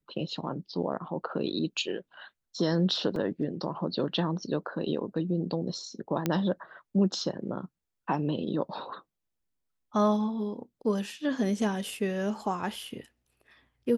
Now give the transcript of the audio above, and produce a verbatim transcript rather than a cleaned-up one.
挺喜欢做，然后可以一直坚持的运动，然后就这样子就可以有一个运动的习惯。但是目前呢还没有。哦，我是很想学滑雪，因